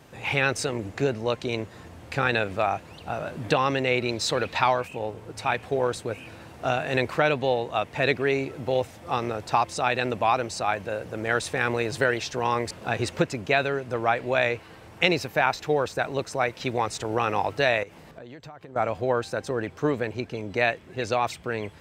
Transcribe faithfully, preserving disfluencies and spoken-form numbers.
handsome, good-looking, kind of uh, uh, dominating, sort of powerful type horse with uh, an incredible uh, pedigree, both on the top side and the bottom side. The, the mare's family is very strong. Uh, he's put together the right way, and he's a fast horse that looks like he wants to run all day. Uh, you're talking about a horse that's already proven he can get his offspring